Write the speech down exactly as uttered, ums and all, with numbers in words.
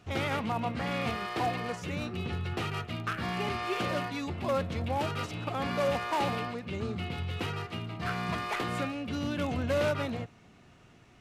am. I'm a man on the scene. I can give you what you want. Just come go home with me. I got some good old love in it.